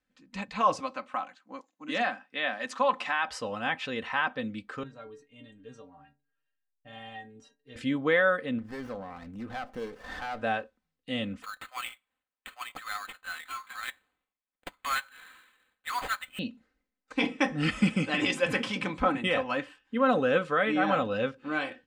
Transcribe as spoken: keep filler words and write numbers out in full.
T- tell us about that product. What, what is yeah, it? Yeah, it's called Capsule, and actually it happened because I was in Invisalign. And if you wear Invisalign, you have to have that in for twenty, twenty-two hours a day, right? But you also have to eat. that is, that's a key component yeah. to life. You want to live, right? Yeah. I want to live. Right.